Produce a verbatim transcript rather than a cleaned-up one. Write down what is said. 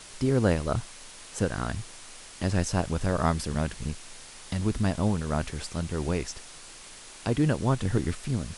"Dear Layla," said I, as I sat with her arms around me, and with my own around her slender waist, "I do not want to hurt your feelings,